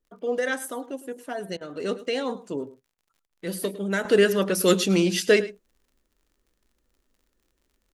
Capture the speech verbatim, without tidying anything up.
a ponderação que eu fico fazendo. Eu tento, eu sou por natureza uma pessoa otimista e